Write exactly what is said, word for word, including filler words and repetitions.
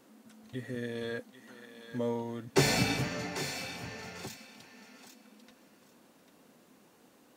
You hit mode.